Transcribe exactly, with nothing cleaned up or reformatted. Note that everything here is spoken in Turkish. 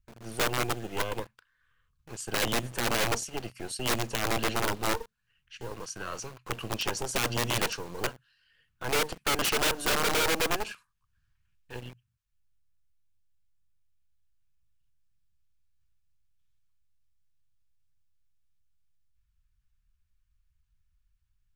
düzenlenebilir yani. Mesela yedi tane alması gerekiyorsa yedi tane ilacın olduğu şey olması lazım. Kutunun içerisinde sadece yedi ilaç olmalı. Hani o tip böyle şeyler düzenlemeler olabilir. Yani